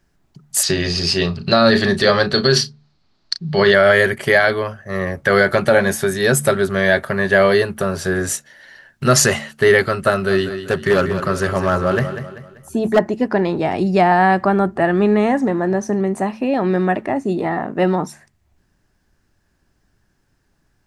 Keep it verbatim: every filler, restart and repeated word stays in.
Sí, sí, sí. No, definitivamente, pues voy a ver qué hago. Eh, te voy a contar en estos días. Tal vez me vea con ella hoy, entonces, no sé, te iré contando y te pido algún consejo más, ¿vale? Sí, platica con ella y ya cuando termines me mandas un mensaje o me marcas y ya vemos.